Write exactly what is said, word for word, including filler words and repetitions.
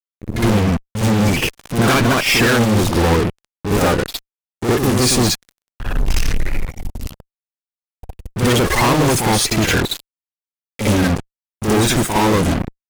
being unique, God not sharing His glory with others. This is, there's a problem with false teachers and those who follow them.